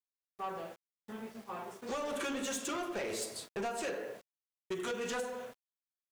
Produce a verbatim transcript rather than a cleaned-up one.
Harder. It's gonna be too hard. Well, it could be just toothpaste, and that's it. It could be just